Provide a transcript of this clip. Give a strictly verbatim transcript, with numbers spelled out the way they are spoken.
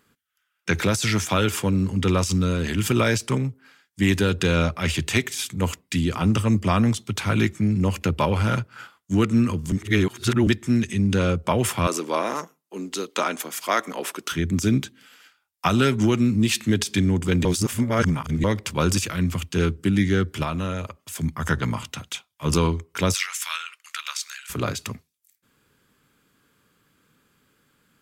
Der klassische Fall von unterlassener Hilfeleistung. Weder der Architekt noch die anderen Planungsbeteiligten noch der Bauherr wurden, obwohl mitten in der Bauphase war und da einfach Fragen aufgetreten sind, alle wurden nicht mit den notwendigen Auflagen angesorgt, weil sich einfach der billige Planer vom Acker gemacht hat. Also klassischer Fall unterlassene Hilfeleistung.